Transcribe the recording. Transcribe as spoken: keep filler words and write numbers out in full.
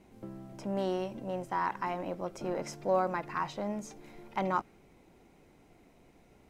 to me means that I am able to explore my passions and not